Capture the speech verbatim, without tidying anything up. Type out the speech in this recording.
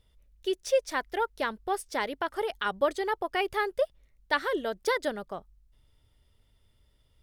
କିଛି ଛାତ୍ର କ୍ୟାମ୍ପସ୍ ଚାରିପାଖରେ ଆବର୍ଜନା ପକାଇଥାନ୍ତି, ତାହା ଲଜ୍ଜାଜନକ।